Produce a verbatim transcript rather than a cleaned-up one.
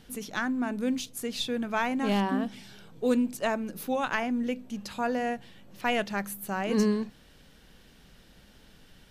sich an, man wünscht sich schöne Weihnachten ja. und ähm, vor einem liegt die tolle Feiertagszeit. Mhm.